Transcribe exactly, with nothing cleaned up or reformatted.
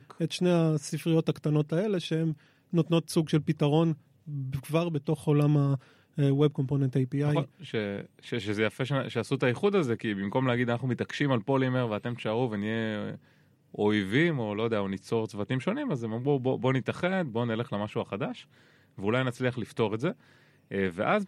את שני הספריות הקטנות האלה, שהן נותנות סוג של פתרון כבר בתוך עולם ה-Web Component איי פי איי. ש, ש, שזה יפה ש, שעשו את האיחוד הזה, כי במקום להגיד אנחנו מתעקשים על פולימר ואתם תשארו ונהיה אויבים, או לא יודע, או ניצור צוותים שונים, אז הם אמרו בוא, בוא נתאחד, בוא נלך למשהו החדש, ואולי נצליח לפתור את זה. ואז